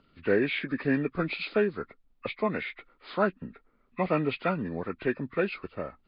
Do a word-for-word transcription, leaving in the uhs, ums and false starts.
Days she became the prince's favourite, astonished, frightened, not understanding what had taken place with her.